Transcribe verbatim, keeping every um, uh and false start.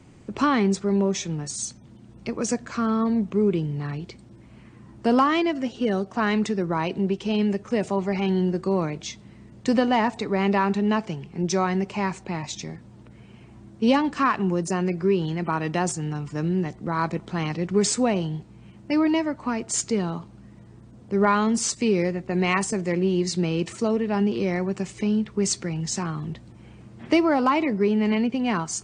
The pines were motionless. It was a calm, brooding night. The line of the hill climbed to the right and became the cliff overhanging the gorge. To the left, it ran down to nothing and joined the calf pasture. The young cottonwoods on the green, about a dozen of them that Rob had planted, were swaying. They were never quite still. The round sphere that the mass of their leaves made floated on the air with a faint, whispering sound. They were a lighter green than anything else,